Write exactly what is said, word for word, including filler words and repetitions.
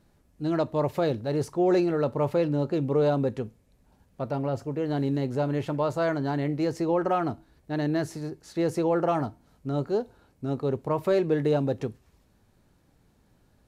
നിങ്ങളുടെ profile, that ഈ സ്കൂളിങ്ങിലുള്ള profile നിങ്ങൾക്ക് ഇമ്പ്രൂവ് ചെയ്യാൻ പറ്റും. പത്താം ക്ലാസ് കുട്ടികൾ ഞാൻ ഇന്ന എക്സാമിനേഷൻ പാസ്സായാണ്, ഞാൻ എൻ ടി എസ് സി ഹോൾഡറാണ്, ഞാൻ N S T S C ഹോൾഡറാണ്. നിങ്ങൾക്ക് നിങ്ങൾക്ക് ഒരു പ്രൊഫൈൽ ബിൽഡ് ചെയ്യാൻ പറ്റും.